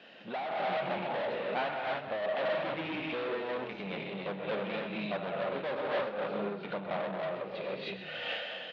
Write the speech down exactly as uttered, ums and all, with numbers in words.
Large sum of cost and uh, everybody uh, kicking in, every other, because uh, become part of our culture.